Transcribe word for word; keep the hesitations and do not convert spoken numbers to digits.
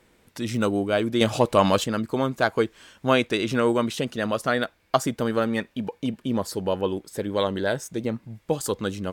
zsinagógájuk, de ilyen hatalmas. Én amikor mondták, hogy van itt egy zsinagóga, amit senki nem használ, én azt hittem, hogy valamilyen ima, ima szoba valószerű valami lesz, de egy ilyen baszott nagy zsinagóga.